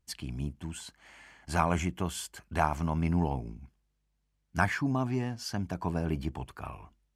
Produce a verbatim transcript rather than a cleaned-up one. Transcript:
Ský mýtus, záležitost dávno minulou. Na Šumavě jsem takové lidi potkal.